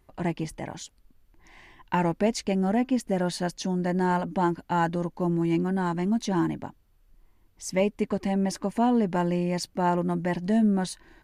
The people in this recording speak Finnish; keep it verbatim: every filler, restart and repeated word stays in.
rekisteros. Aro petskengo rekisterossast sundenal bank aadur komujengo naavengo tjaaniba. Sveittikot hemmesko fallibalies paaluno berdömmös